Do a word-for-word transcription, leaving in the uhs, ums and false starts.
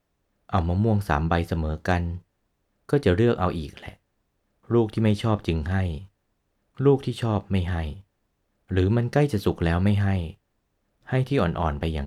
เอามะม่วงสามใบเสมอกันก็จะเลือกเอาอีกแหละลูกที่ไม่ชอบจึงให้ลูกที่ชอบไม่ให้หรือมันใกล้จะสุกแล้วไม่ให้ให้ที่อ่อนๆไปอย่าง